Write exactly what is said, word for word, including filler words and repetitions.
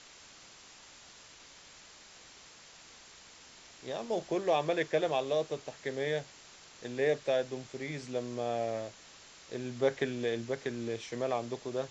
يا عم وكله عمال يتكلم على اللقطة التحكيمية اللي هي بتاعت دومفريز، لما الباك ال- الباك الشمال عندكم ده